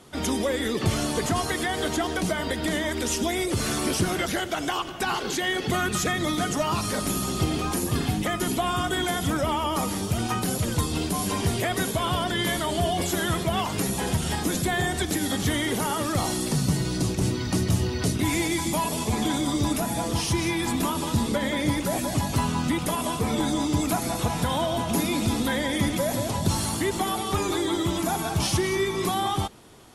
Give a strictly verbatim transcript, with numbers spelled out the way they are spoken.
To wail, the drum began to jump, the band began to swing. You should have heard the knocked out jailbird sing, let's rock. Everybody, let's rock. Everybody in a wholesale block was dancing to the J-High rock. Bebop balloon, she's my baby. Bebop balloon, don't mean maybe. Bebop balloon, she's my